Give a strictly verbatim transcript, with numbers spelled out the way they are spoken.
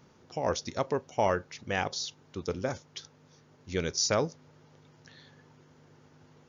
parts. The upper part maps to the left unit cell.